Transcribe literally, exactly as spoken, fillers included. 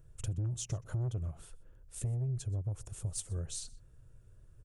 but had not struck hard enough, fearing to rub off the phosphorus.